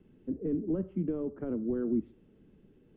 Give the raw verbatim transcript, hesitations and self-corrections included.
and, and lets you know kind of where we